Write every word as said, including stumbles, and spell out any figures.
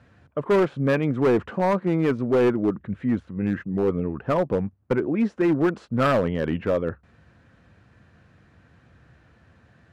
Of course, Manning's way of talking is a way that would confuse the Venusian more than it would help him, but at least they weren't snarling at each other.